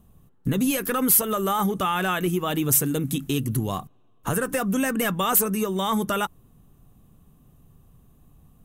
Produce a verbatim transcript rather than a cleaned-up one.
नबी अकरम सल्लल्लाहु ताला अलैहि वसल्लम की एक दुआ। हजरत अब्दुल्लाह इब्न अब्बास रज़ियल्लाहु ताला